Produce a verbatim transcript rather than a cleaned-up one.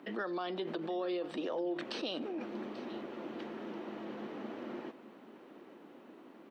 It reminded the boy of the old king.